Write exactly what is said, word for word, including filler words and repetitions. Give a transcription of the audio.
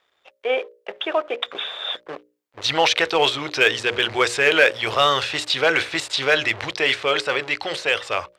et pyrotechnie. Dimanche quatorze août, Isabelle Boissel, il y aura un festival, le festival des bouteilles folles, ça va être des concerts ça.